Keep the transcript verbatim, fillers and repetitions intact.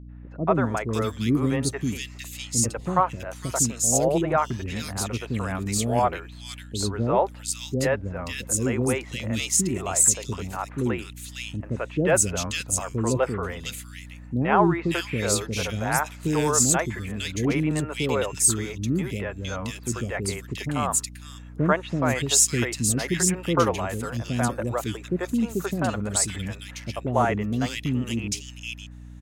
Other microbes move in to feed, in the process sucking all the oxygen out of the surrounding waters. The result? Dead zones that lay waste to any sea life that could not flee. And such dead zones are proliferating. Now research shows that a vast store of nitrogen is waiting in the soil to create new dead zones for decades to come. French scientists traced nitrogen fertilizer and found that roughly fifteen percent of the nitrogen applied in nineteen eighty